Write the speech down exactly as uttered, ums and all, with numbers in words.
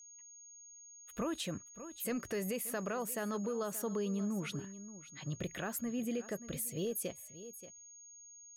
Впрочем, тем, кто здесь собрался, оно было особо и не нужно. Они прекрасно видели, как при свете